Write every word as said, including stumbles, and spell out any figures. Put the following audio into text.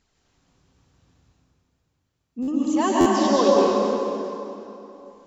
Ниндзяго Джой.